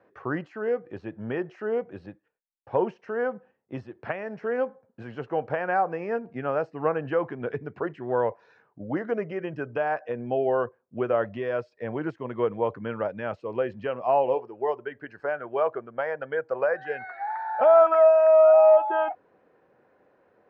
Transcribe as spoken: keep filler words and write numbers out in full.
pre-trib? Is it mid-trib? Is it post-trib? Is it pan-trib? Is it just going to pan out in the end? You know, that's the running joke in the in the preacher world. We're going to get into that and more with our guests, and we're just going to go ahead and welcome in right now. So, ladies and gentlemen, all over the world, the Big Picture family, welcome the man, the myth, the legend, Alan